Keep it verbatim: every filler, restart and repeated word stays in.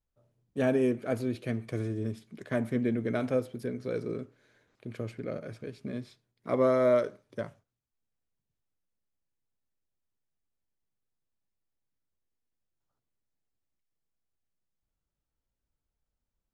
Ja, nee, also ich kenne tatsächlich nicht, keinen Film, den du genannt hast, beziehungsweise den Schauspieler erst recht nicht. Aber ja.